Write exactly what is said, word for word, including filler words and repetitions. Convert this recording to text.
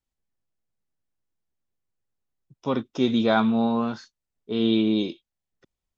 porque digamos, eh,